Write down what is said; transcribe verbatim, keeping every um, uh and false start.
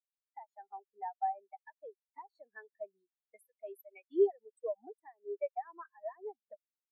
tashin hankula bayan da aka yi tashin hankali da suka yi sanadiyyar mutuwar mutane da dama a ranar da